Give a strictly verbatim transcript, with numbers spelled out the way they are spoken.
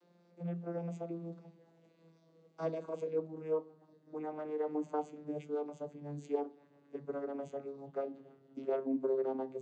A la F A se le ocurrió una manera muy fácil de ayudarnos a financiar el programa Salud Bucal y algún programa que